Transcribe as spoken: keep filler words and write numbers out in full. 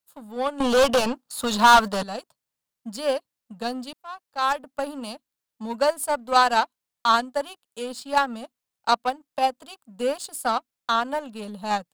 von Leiden सुझाव देलथि जे ganjifa card पहिने मुगल सब द्वारा आंतरिक एशिया में अपन पैतृक देश सँ आनल गेल हैत।